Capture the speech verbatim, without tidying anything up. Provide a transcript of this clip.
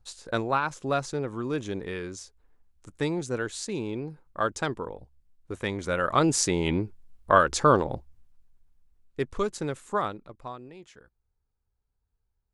and last lesson of religion is the things that are seen are temporal. The things that are unseen are eternal. It puts an affront upon nature.